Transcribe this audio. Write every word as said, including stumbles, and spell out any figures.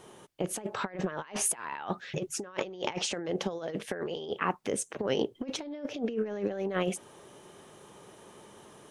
It's like part of my lifestyle. It's not any extra mental load for me at this point, which I know can be really, really nice.